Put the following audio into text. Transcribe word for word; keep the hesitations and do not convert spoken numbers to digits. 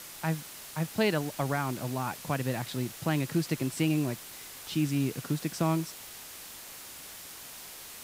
I've I've played a, around a lot, quite a bit actually, playing acoustic and singing like cheesy acoustic songs.